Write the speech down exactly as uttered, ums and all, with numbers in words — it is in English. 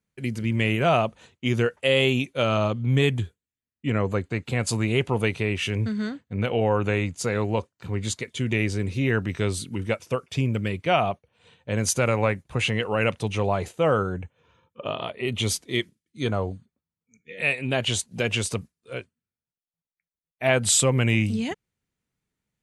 need to be made up. Either a uh, mid, you know, like they cancel the April vacation, mm-hmm. and the, or they say, oh, look, can we just get two days in here because we've got thirteen to make up, and instead of like pushing it right up till July third, uh, it just it you know, and that just that just uh, adds so many. Yeah.